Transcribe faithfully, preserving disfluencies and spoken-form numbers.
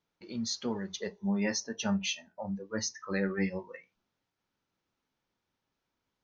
in storage at Moyasta Junction on the West Clare Railway.